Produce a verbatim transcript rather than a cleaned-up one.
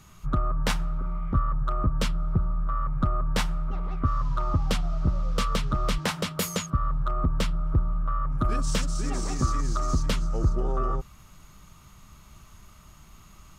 This is a world.